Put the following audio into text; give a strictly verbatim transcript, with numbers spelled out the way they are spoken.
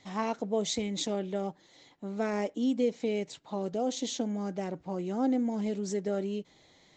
حق باشه انشالله و عید فطر پاداش شما در پایان ماه روزه‌داری